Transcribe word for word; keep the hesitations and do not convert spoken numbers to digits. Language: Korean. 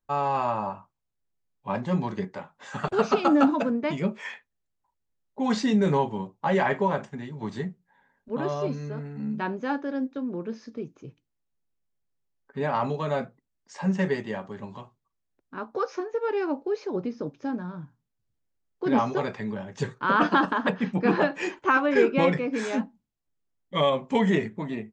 아, 완전 모르겠다. 꽃이 있는 허브인데 이거 꽃이 있는 허브. 아예 알 것 같은데 이거 뭐지? 모를 수 있어. 음, 남자들은 좀 모를 수도 있지. 그냥 아무거나 산세베리아 뭐 이런 거? 아, 꽃 산세바리아가 꽃이 어디 있어? 없잖아. 꽃 그냥 있어? 아무거나 된 거야. 좀. 아, 아니 그 몰라. 답을 머리. 얘기할게 그냥. 어, 포기, 포기.